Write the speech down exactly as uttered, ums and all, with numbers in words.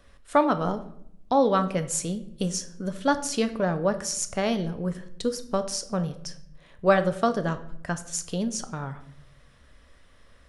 From above, all one can see is the flat circular wax scale with two spots on it, where the folded-up cast skins are.